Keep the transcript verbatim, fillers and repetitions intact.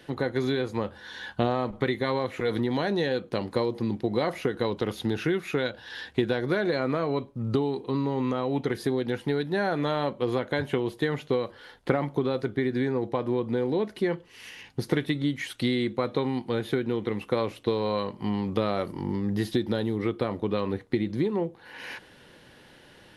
как известно, приковавшая внимание, там кого-то напугавшая, кого-то рассмешившая и так далее, она вот до, ну, на утро сегодняшнего дня она заканчивалась тем, что Трамп куда-то передвинул подводные лодки стратегические, и потом сегодня утром сказал, что да, действительно они уже там, куда он их передвинул.